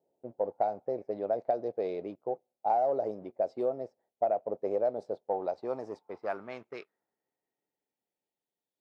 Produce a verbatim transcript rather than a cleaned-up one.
importante, el señor alcalde Federico ha dado las indicaciones para proteger a nuestras poblaciones, especialmente